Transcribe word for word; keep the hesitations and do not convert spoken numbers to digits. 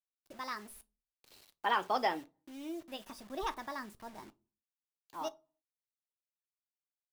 balans. Balanspodden. Mm, det kanske borde heta Balanspodden. Ja. Det